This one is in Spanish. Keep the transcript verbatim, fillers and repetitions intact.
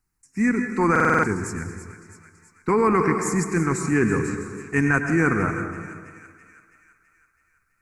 Existir toda esencia, todo lo que existe en los cielos, en la tierra,